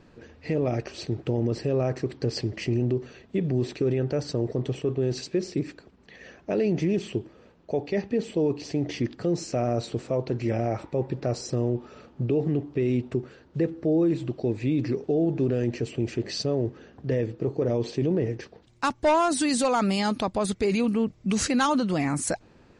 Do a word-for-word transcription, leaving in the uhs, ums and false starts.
Relate os sintomas, relate o que está sentindo e busque orientação quanto à sua doença específica. Além disso, qualquer pessoa que sentir cansaço, falta de ar, palpitação, dor no peito, depois do Covid ou durante a sua infecção, deve procurar auxílio médico. Após o isolamento, após o período do final da doença,